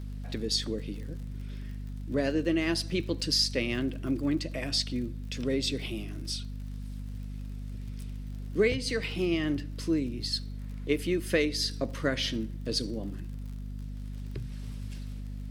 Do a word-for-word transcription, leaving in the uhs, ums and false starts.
activists who are here. Rather than ask people to stand, I'm going to ask you to raise your hands. Raise your hand, please, if you face oppression as a woman.